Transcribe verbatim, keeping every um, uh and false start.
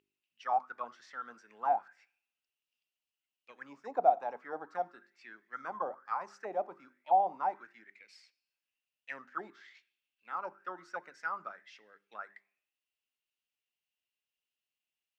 jogged a bunch of sermons and left. But when you think about that, if you're ever tempted to, remember, I stayed up with you all night with Eutychus and preached, not a thirty-second soundbite short, like